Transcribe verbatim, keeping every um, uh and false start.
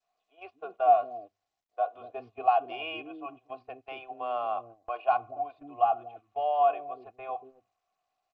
vistas das, da, dos desfiladeiros, onde você tem uma, uma jacuzzi do lado de fora e você tem